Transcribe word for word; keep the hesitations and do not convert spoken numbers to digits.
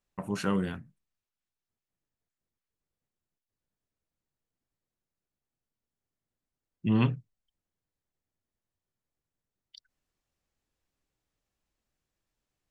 معرفوش قوي يعني. امم.